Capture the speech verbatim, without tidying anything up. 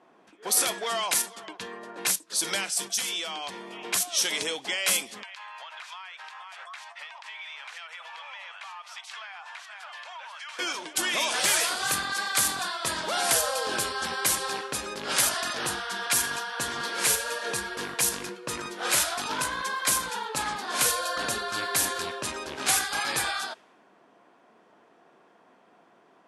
What's up, world? It's a Master G, y'all. Sugar Hill Gang. Two, three, hit it.